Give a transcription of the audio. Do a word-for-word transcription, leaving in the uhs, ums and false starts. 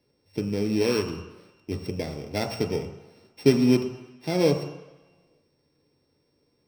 familiarity with the matter. That's the goal. So you would have a